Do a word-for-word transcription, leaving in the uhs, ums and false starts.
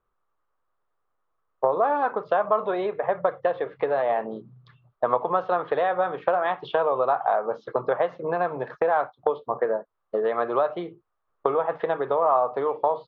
والله انا كنت ساعات برضو ايه بحب اكتشف كده يعني. لما اكون مثلا في لعبه مش فارقه معايا تشتغل ولا لا، بس كنت بحس اننا بنخترع طقوسنا كده، زي ما دلوقتي كل واحد فينا بيدور على طريقه الخاص